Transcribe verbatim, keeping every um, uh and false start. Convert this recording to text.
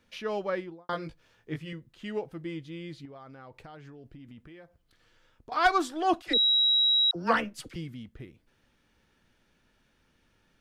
sure where you land. If you queue up for B Gs, you are now casual PvPer. But I was looking at ranked PvP.